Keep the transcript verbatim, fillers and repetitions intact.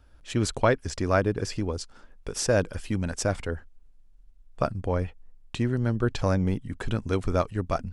She was quite as delighted as he was, but said a few minutes after, "Button Boy, do you remember telling me you couldn't live without your button?"